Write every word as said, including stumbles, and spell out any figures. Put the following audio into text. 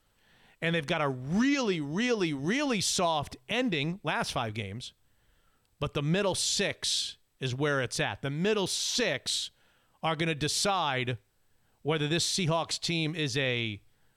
And they've got a really, really, really soft ending, last five games. But the middle six is where it's at. The middle six are going to decide whether this Seahawks team is a